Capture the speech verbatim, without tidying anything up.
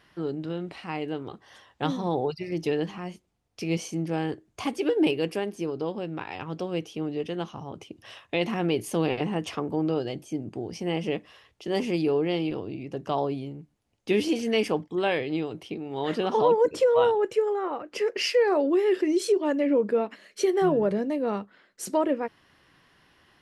伦敦拍的嘛，然嗯后我就是觉得他这个新专，他基本每个专辑我都会买，然后都会听，我觉得真的好好听，而且他每次我感觉他的唱功都有在进步，现在是真的是游刃有余的高音，尤其是那首《Blur》，你有听吗？我真的哦，好喜我听了，欢。我听了，这是我也很喜欢那首歌。现在我对，的那个 Spotify